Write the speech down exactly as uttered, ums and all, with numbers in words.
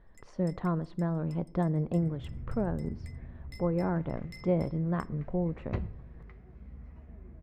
Sir Thomas Malory had done in English prose, Boiardo did in Latin poetry.